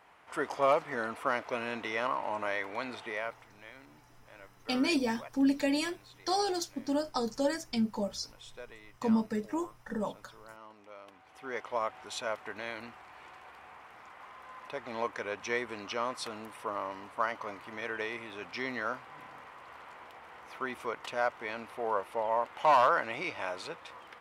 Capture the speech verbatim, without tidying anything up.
Club here in Franklin, Indiana, on a Wednesday afternoon. En ella publicarían todos los futuros autores en corso, como Pedro Roca. three o'clock this afternoon, taking a look at a Javen Johnson from Franklin Community. He's a junior, three foot tap in for a far par, and he has it.